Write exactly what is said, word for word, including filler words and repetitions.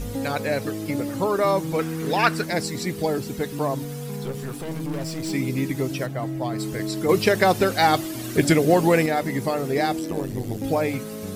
not ever even heard of, but lots of S E C players to pick from. So if you're a fan of the S E C, you need to go check out Prize Picks. Go check out their app. It's an award-winning app you can find on the App Store and Google Play.